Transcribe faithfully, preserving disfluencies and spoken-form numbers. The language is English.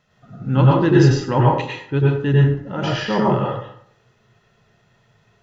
Not with his flock, but with a shovel.